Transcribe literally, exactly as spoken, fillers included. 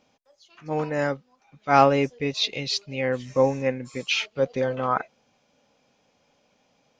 Mona Valley Beach is near Bogan Beach, but they are not.